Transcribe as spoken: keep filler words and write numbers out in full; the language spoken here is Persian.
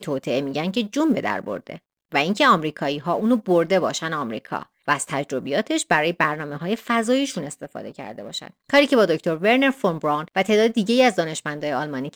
توطئه میگن که جون به در برده و اینکه آمریکایی‌ها اونو برده باشن آمریکا و از تجربیاتش برای برنامه‌های فضاییشون استفاده کرده باشن. کاری که با دکتر ورنر فون براون و تعداد دیگه‌ای از دانشمندان آلمانی